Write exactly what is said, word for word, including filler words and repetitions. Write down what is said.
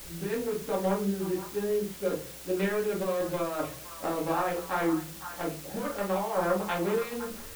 been with someone who's experienced the, the narrative of, uh, of I, I, I hurt an arm, I went in,